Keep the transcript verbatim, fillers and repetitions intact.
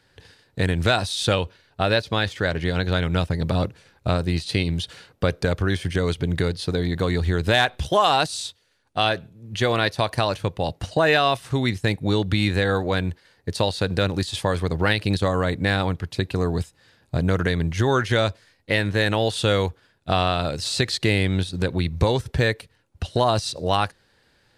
and invest. So uh, that's my strategy on it because I know nothing about uh, these teams. But uh, Producer Joe has been good. So there you go. You'll hear that. Plus, uh, Joe and I talk college football playoff, who we think will be there when it's all said and done, at least as far as where the rankings are right now, in particular with uh, Notre Dame and Georgia. And then also uh, six games that we both pick, plus lock.